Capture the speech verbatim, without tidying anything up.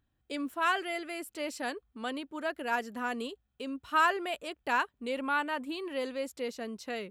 Imphal railway station मणिपुरक राजधानी इम्फालमे एकटा निर्माणाधीन रेलवे स्टेशन छै।